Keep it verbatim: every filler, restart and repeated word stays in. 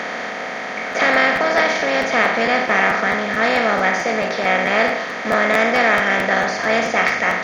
تمرکزش روی تبدیل فراخوانی‌های وابسته به کرنل مانند راه‌اندازهای سخت افزار